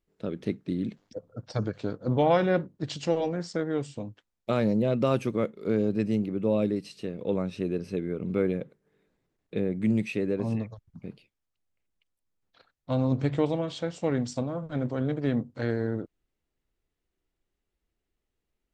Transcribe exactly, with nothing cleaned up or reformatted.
Tabii tek değil. E, tabii ki. E, doğayla iç içe olmayı seviyorsun. Aynen, yani daha çok e, dediğin gibi doğayla iç içe olan şeyleri seviyorum. Böyle e, günlük şeyleri sevmiyorum Anladım. pek. Anladım. Peki o zaman şey sorayım sana. Hani böyle ne bileyim